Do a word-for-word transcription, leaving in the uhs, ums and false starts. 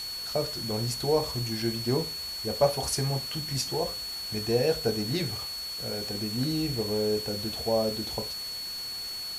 Craft, dans l'histoire du jeu vidéo, il n'y a pas forcément toute l'histoire, mais derrière, tu as des livres, euh, tu as des livres, euh, tu as deux, trois, deux, trois